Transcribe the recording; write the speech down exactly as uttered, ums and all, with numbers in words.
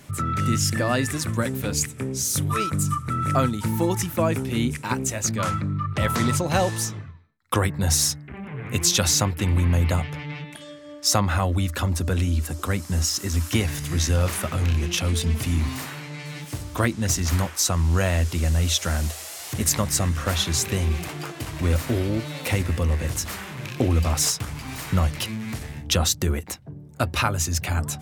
disguised as breakfast. Sweet. Only forty-five p at Tesco. Every little helps. Greatness. It's just something we made up. Somehow we've come to believe that greatness is a gift reserved for only a chosen few. Greatness is not some rare D N A strand. It's not some precious thing. We're all capable of it. All of us. Nike. Just do it. A Palace's cat.